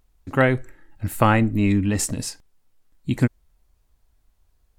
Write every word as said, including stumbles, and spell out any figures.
grow and find new listeners. You can